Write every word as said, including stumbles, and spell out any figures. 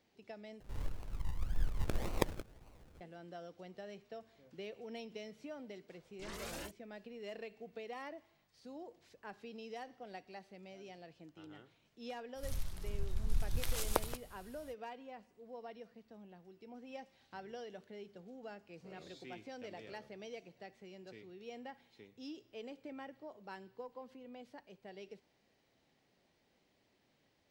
Prácticamente ya lo han dado cuenta de esto, de una intención del presidente Mauricio Macri de recuperar su afinidad con la clase media en la Argentina. Ajá. Y habló de, de un paquete de medidas, habló de varias, hubo varios gestos en los últimos días, habló de los créditos U B A, que es una preocupación sí, de la clase media que está accediendo sí. a su vivienda, sí. y en este marco bancó con firmeza esta ley que